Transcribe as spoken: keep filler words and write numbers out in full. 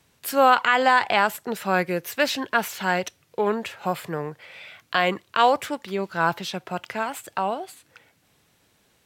Zur allerersten Folge Zwischen Asphalt und Hoffnung. Ein autobiografischer Podcast aus